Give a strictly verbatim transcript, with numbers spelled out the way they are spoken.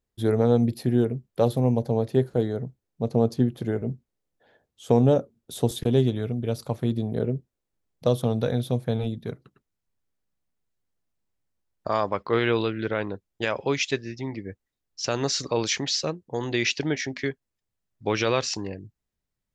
Yazıyorum, hemen bitiriyorum. Daha sonra matematiğe kayıyorum. Matematiği bitiriyorum. Sonra sosyale geliyorum. Biraz kafayı dinliyorum. Daha sonra da en son fene gidiyorum. Aa bak öyle olabilir aynen. Ya o işte dediğim gibi. Sen nasıl alışmışsan onu değiştirme çünkü bocalarsın yani.